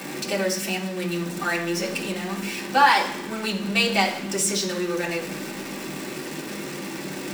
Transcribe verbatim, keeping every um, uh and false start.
together as a family when you are in music, you know. But when we made that decision that we were going to